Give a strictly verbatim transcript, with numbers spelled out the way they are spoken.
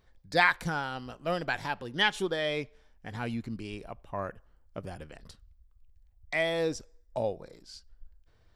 dot com. Learn about Happily Natural Day and how you can be a part of that event. As always,